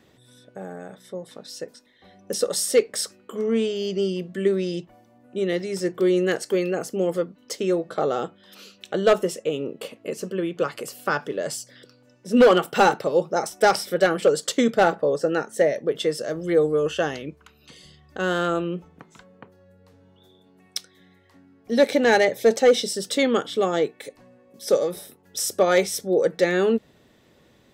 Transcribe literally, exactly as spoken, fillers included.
uh, four, five, six. There's sort of six greeny, bluey, you know, these are green, that's green, that's more of a teal colour. I love this ink. It's a bluey black, it's fabulous. There's not enough purple, that's, that's for damn sure. There's two purples and that's it, which is a real, real shame. Um, looking at it, Flirtatious is too much like sort of Spice watered down.